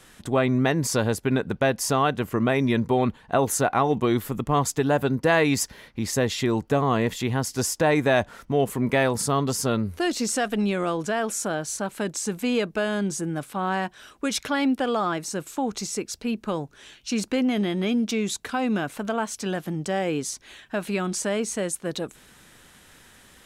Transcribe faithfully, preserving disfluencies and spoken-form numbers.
Dwayne Mensah has been at the bedside of Romanian-born Elsa Albu for the past eleven days. He says she'll die if she has to stay there. More from Gail Sanderson. thirty-seven-year-old Elsa suffered severe burns in the fire, which claimed the lives of forty-six people. She's been in an induced coma for the last eleven days. Her fiancé says that at